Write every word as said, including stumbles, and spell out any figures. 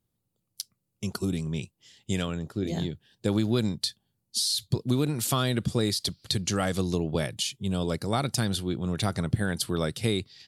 including me, you know, and including yeah. you, that we wouldn't spl- we wouldn't find a place to to drive a little wedge. You know, like a lot of times we, when we're talking to parents, we're like, hey,